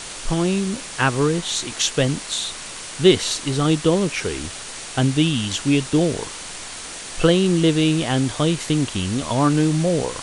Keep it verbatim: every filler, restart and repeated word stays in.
time, avarice, expense. This is idolatry, and these we adore. Plain living and high thinking are no more.